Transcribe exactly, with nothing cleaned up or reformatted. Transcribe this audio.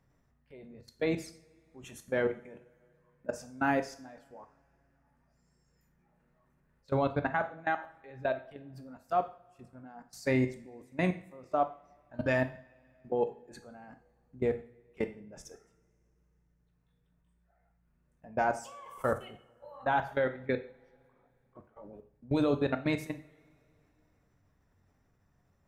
okay, in this space, which is very good. That's a nice, nice walk. So what's going to happen now is that Caitlin's going to stop. She's going to say Bull's name for the stop, and then Bull is going to give Caitlin the sit. And that's perfect. That's very good. Willow did amazing.